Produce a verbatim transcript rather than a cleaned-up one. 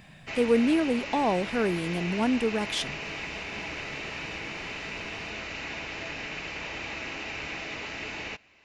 They were nearly all hurrying in one direction.